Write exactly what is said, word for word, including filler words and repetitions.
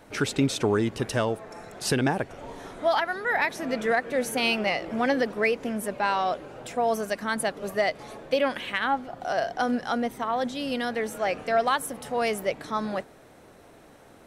Interesting story to tell cinematically. Well, I remember actually the director saying that one of the great things about Trolls as a concept was that they don't have a, a, a mythology. You know, there's like there are lots of toys that come with